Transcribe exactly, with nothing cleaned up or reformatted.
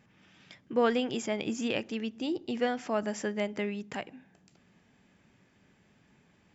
Bowling is an easy activity even for the sedentary type